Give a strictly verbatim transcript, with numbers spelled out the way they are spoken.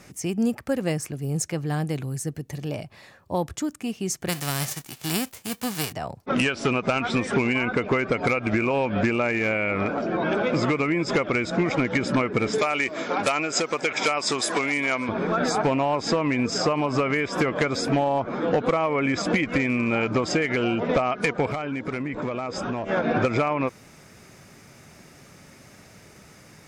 Predsednik prve slovenske vlade Lojze Peterle. O občutkih izpred dvajsetih let je povedal. Jaz se natančno spominjam, kako je takrat bilo. Bila je zgodovinska preizkušnja, ki smo jo prestali. Danes se pa teh časov spominjam s ponosom in samozavestjo, ker smo opravili izpit in dosegli ta epohalni premik v lastno državno.